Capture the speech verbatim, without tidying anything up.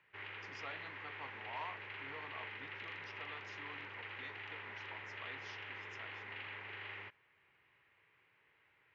Zu seinem Repertoire gehören auch Videoinstallationen, Objekte und Schwarz-Weiß-Strichzeichnungen.